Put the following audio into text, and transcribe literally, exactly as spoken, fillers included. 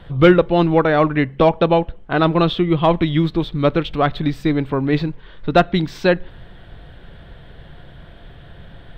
build upon what I already talked about, and I'm gonna show you how to use those methods to actually save information. So that being said,